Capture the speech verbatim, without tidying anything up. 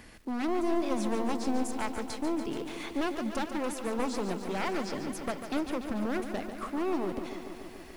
Linden is religion's opportunity, not the decorous religion of theologians, but anthropomorphic, crude,